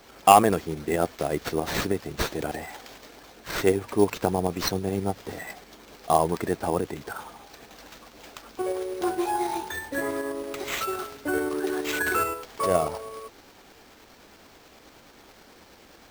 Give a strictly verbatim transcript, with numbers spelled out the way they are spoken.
雨の日に出会ったあいつは全てに捨てられ、制服を着たままびしょ濡れになって仰向けで倒れていた。お願い、私を殺して。じゃあ